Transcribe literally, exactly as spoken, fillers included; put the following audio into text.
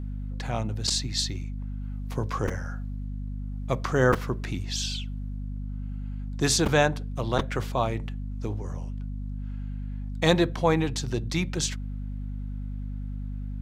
town of Assisi for prayer, a prayer for peace. This event electrified the world, and it pointed to the deepest